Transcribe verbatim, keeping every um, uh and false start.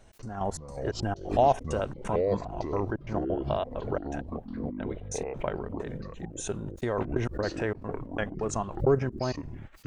Now it's now offset from our original uh, rectangle, and we can see it by rotating the cube. So see, our original rectangle was on the origin plane.